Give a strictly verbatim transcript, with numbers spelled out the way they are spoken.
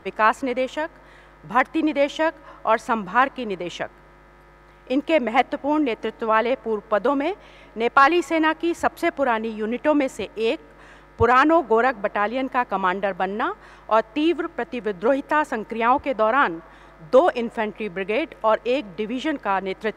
विकास निदेशक, भर्ती निदेशक और संभार की निदेशक। इनके महत्वपूर्ण नेतृत्व वाले पूर्व पदों में नेपाली सेना की सबसे पुरानी यूनिटों में से एक पुरानो गोरख बटालियन का कमांडर बनना और तीव्र प्रतिविद्रोहिता संक्रियाओं के दौरान दो इन्फेंट्री ब्रिगेड और एक डिवीजन का नेतृत्व